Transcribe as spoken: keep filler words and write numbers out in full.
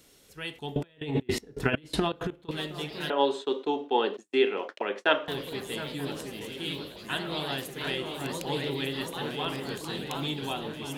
trade comparing this traditional crypto lending and also two point oh. For example, if we take U S D T, annualized rate is all the way less than one percent. Meanwhile, this